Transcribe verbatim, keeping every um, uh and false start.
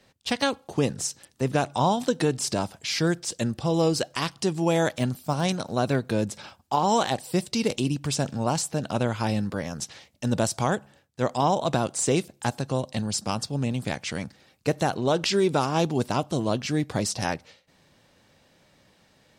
Check out Quince. They've got all the good stuff, shirts and polos, activewear, and fine leather goods, all at fifty to eighty percent less than other high-end brands. And the best part? They're all about safe, ethical, and responsible manufacturing. Get that luxury vibe without the luxury price tag.